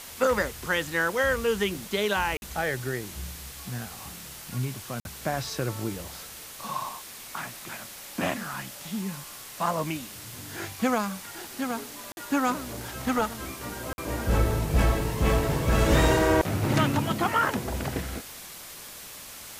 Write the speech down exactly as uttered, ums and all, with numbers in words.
Move it, prisoner. We're losing daylight. I agree. Now, we need to find a fast set of wheels. Oh, I've got a better idea. Follow me. Hurrah! Hurrah! Hurrah! Hurrah! Come on, come on, come on!